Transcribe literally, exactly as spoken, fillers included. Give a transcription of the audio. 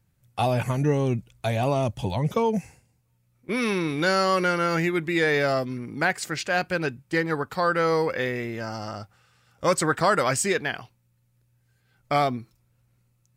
Alejandro Ayala Polanco? Mm, no, no, no. He would be a um, Max Verstappen, a Daniel Ricciardo, a... Uh, oh, it's a Ricciardo. I see it now. Um,